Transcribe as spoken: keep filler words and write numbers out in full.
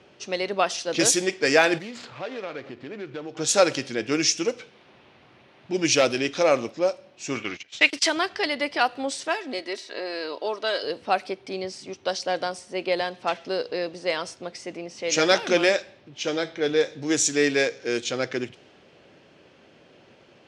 görüşmeleri başladı. Kesinlikle. Yani biz hayır hareketini bir demokrasi hareketine dönüştürüp bu mücadeleyi kararlılıkla sürdüreceğiz. Peki Çanakkale'deki atmosfer nedir? Ee, orada fark ettiğiniz, yurttaşlardan size gelen farklı, e, bize yansıtmak istediğiniz şeyler Çanakkale, var mı? Çanakkale bu vesileyle e, Çanakkale